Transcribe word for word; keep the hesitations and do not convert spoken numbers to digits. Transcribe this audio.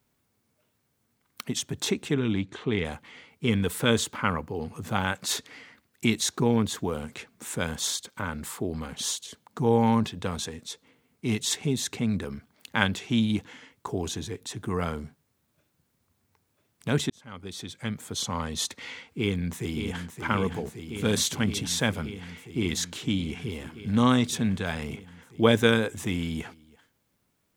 It's particularly clear in the first parable that it's God's work first and foremost. God does it. It's his kingdom, and he causes it to grow. Notice how this is emphasized in the in the, parable. The, Verse twenty-seven the, the, is key here. Night and day, whether the